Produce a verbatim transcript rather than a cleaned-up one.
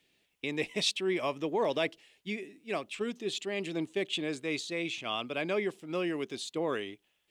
in the history of the world. Like, you, you know, truth is stranger than fiction, as they say, Sean, but I know you're familiar with this story.